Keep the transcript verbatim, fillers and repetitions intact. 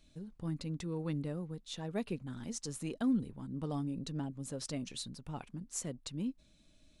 pointing to a window which I recognized as the only one belonging to Mademoiselle Stangerson's apartment, said to me,